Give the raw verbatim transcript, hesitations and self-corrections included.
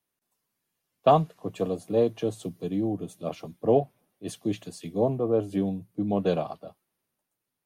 Tant co cha las ledscha superiuras laschan pro, es quista sigunda versiun plü moderada.